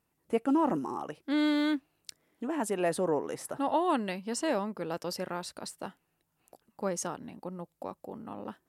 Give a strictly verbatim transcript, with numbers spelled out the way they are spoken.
tiedätkö, normaali. Mm. Vähän silleen surullista. No on, ja se on kyllä tosi raskasta, kun ei saa niin kuin nukkua kunnolla.